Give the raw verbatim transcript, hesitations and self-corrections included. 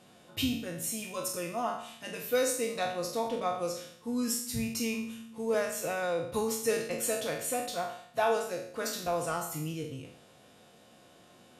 peep and see what's going on. And the first thing that was talked about was who's tweeting, who has uh, posted, et cetera, et cetera. That was the question that was asked immediately.